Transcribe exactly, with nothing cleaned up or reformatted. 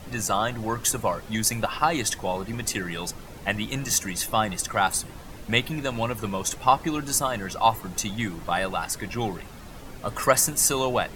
designed works of art using the highest quality materials and the industry's finest craftsmen, making them one of the most popular designers offered to you by Alaska Jewelry. A crescent silhouette